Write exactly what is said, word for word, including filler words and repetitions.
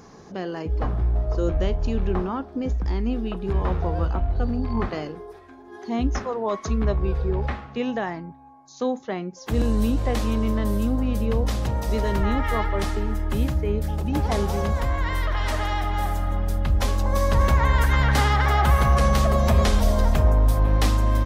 bell icon so that you do not miss any video of our upcoming hotel. Thanks for watching the video till the end. So friends, we'll meet again in a new video with a new property. Be safe, be healthy.